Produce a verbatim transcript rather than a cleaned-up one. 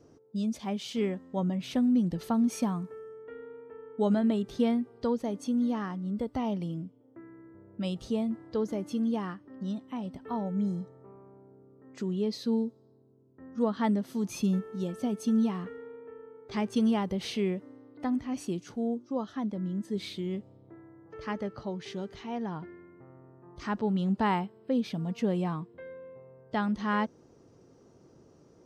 您才是我们生命的方向。我们每天都在惊讶您的带领，每天都在惊讶您爱的奥秘。主耶稣，若翰的父亲也在惊讶，他惊讶的是，当他写出若翰的名字时，他的口舌开了。他不明白为什么这样。当他